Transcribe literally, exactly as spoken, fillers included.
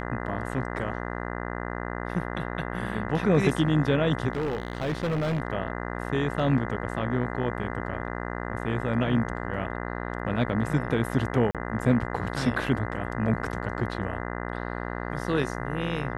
あ、そっか。僕の責任じゃないけど、会社のなんか生産部とか作業工程とか生産ラインとかが、まあ、なんかミスったりすると、全部こっちに来るのか、はい、文句とか口は。そうですね。